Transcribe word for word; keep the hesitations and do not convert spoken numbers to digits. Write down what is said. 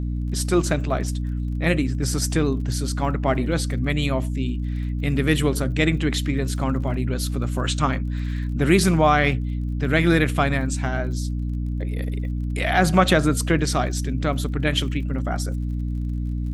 is still centralized entities. This is still this is counterparty risk, and many of the individuals are getting to experience counterparty risk for the first time. The reason why the regulated finance has, as much as it's criticized in terms of prudential treatment of assets,